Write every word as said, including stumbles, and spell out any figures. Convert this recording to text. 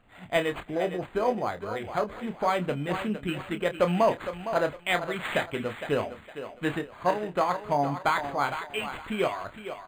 And its global film library helps you find the missing piece to get the most out of every second of film. Visit Hudl dot com backslash H P R